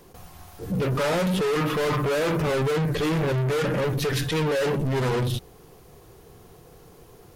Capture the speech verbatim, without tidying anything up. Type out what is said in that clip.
The car sold for twelve thousand three hundred and sixty-nine euros.